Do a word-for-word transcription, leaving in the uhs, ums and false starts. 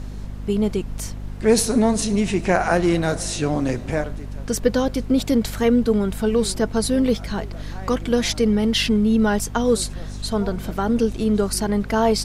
Benedikt. Questo non significa alienazione, perdita. Das bedeutet nicht Entfremdung und Verlust der Persönlichkeit. Gott löscht den Menschen niemals aus, sondern verwandelt ihn durch seinen Geist